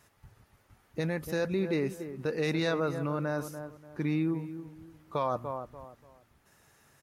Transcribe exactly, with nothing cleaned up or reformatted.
In its early days, the area was known as Criev Corn.